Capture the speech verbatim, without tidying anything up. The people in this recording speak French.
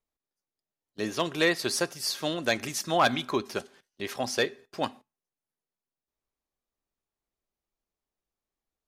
Les Anglais se satisfont d'un glissement à mi-côte, les Français point.